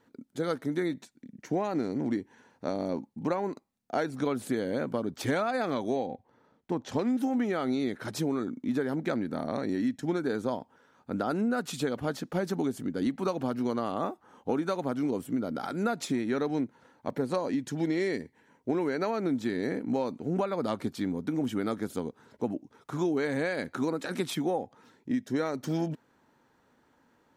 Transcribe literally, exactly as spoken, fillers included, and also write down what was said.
제가 굉장히 좋아하는 우리 어, 브라운 아이즈 걸스의 바로 재하 양하고 또 전소미 양이 같이 오늘 이 자리에 함께합니다. 예, 이 두 분에 대해서 낱낱이 제가 파헤쳐, 파헤쳐 보겠습니다. 이쁘다고 봐주거나 어리다고 봐주는 거 없습니다. 낱낱이 여러분 앞에서 이 두 분이 오늘 왜 나왔는지 뭐 홍보하려고 나왔겠지 뭐 뜬금없이 왜 나왔겠어 그거, 그거 왜 해? 그거는 짧게 치고 이 두 양 두